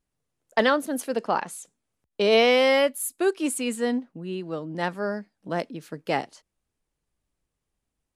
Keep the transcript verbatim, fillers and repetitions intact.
Announcements for the class. It's spooky season. We will never let you forget.